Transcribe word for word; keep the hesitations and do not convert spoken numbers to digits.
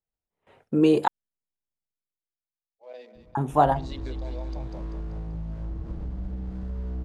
Mais Ouais, mais ah, voilà. musique de temps en temps.